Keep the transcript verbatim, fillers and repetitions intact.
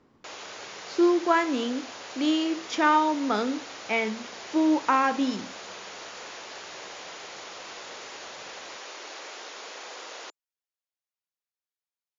Su Guanning, Lee Chiao Meng, and Fu Abi.